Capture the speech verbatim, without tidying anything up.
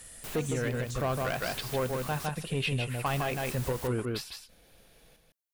Figure in progress toward the classification of finite simple groups.